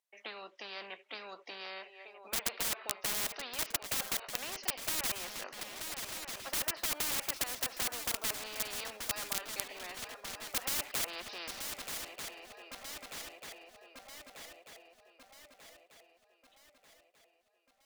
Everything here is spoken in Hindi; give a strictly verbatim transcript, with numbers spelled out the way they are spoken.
निफ्टी होती है, निफ्टी होती है, मिड कैप होता है, तो ये सब क्या कंपनीज है, क्या है ये सब? बस ऐसे सुना है कि सेंसेक्स सब ऊपर भागी है, ये हुआ है मार्केट में, तो है क्या ये चीज?